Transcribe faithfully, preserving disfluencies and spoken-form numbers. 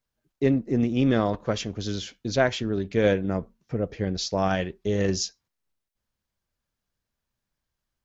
in in the email question, which is is actually really good, and I'll put up here in the slide, is